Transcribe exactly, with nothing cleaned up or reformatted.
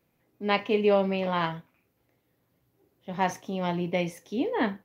naquele homem lá? Churrasquinho ali da esquina?